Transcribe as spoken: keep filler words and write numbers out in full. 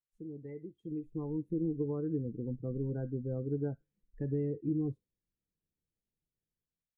Srno Dediću, mi smo o ovom filmu govorili na drugom programu Radio Beograda, kada je imao